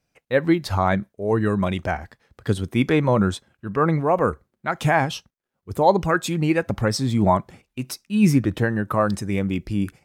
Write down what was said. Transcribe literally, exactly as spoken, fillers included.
every time or your money back. Because with eBay Motors, you're burning rubber, not cash. With all the parts you need at the prices you want, it's easy to turn your car into the M V P